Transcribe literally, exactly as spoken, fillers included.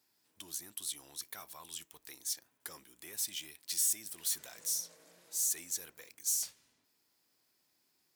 duzentos e onze cavalos de potência, câmbio D S G de seis velocidades, seis airbags.